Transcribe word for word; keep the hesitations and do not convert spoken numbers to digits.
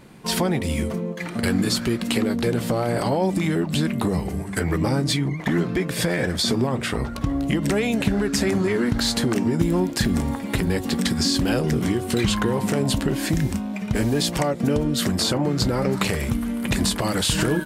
It's funny to you, and this bit can identify all the herbs that grow and reminds you you're a big fan of cilantro. Your brain can retain lyrics to a really old tune connected to the smell of your first girlfriend's perfume. And this part knows when someone's not okay, can spot a stroke